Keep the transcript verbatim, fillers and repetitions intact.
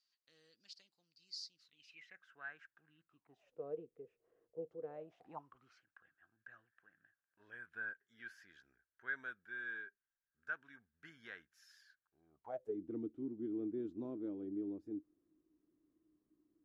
uh, mas tem, como disse, inferências sexuais, políticas, históricas, culturais, e é um belíssimo poema, é um belo poema. Leda e o Cisne, poema de W B Yeats, o poeta e dramaturgo irlandês de Nobel em mil e novecentos